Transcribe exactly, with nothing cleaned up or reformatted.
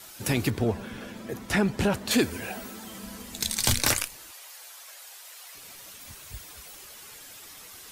Jag tänker på temperatur.